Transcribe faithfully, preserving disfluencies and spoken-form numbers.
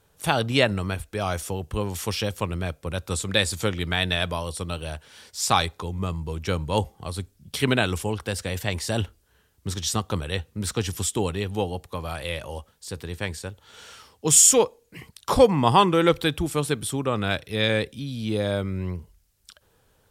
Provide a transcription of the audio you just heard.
ferd gjennom F B I for å prøve å få sjefene med på dette, som de selvfølgelig mener er bare sånne psycho mumbo jumbo. Altså, kriminelle folk, de skal i fengsel. Vi skal ikke snakke med dem. Vi skal ikke forstå dem. Vår oppgave er å sette dem i fengsel. Og så kommer han da i løpet av de to første episoderne eh, i... Eh,